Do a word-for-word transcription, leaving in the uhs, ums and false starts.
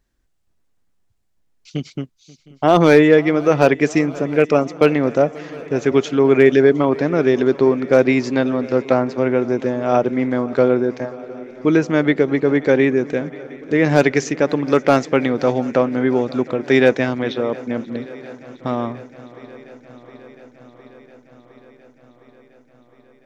हाँ वही है कि मतलब हर किसी इंसान का ट्रांसफर नहीं होता। जैसे कुछ लोग रेलवे में होते हैं ना, रेलवे तो उनका रीजनल मतलब ट्रांसफर कर देते हैं, आर्मी में उनका कर देते हैं, पुलिस में भी कभी कभी कर ही देते हैं। लेकिन हर किसी का तो मतलब ट्रांसफर नहीं होता, होम टाउन में भी बहुत लोग करते ही रहते हैं हमेशा अपने अपने। हाँ